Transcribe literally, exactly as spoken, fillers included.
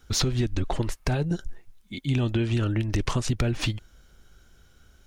Au Soviet de Kronstadt, il en devient l'une des principales figures.